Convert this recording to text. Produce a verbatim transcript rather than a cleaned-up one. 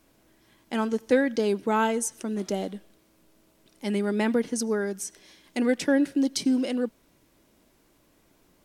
and on the third day rise from the dead." And they remembered his words and returned from the tomb and reported